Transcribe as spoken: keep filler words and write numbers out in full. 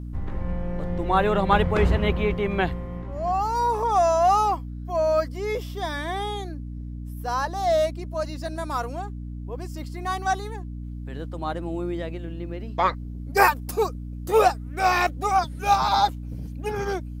और तुम्हारी और हमारी पोजीशन एक ही टीम में। ओहो, पोजीशन? साले एक ही पोजीशन में मारूंगा, वो भी सिक्सटी नाइन वाली में। फिर तो तुम्हारे मुंह में भी जाएगी लुल्ली मेरी।